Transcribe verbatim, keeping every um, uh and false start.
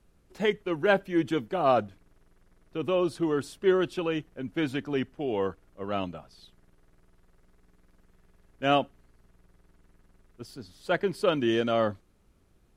take the refuge of God to those who are spiritually and physically poor around us. Now, this is the second Sunday in our